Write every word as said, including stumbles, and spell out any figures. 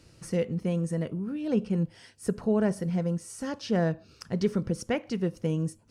certain things, and it really can support us in having such a, a different perspective of things.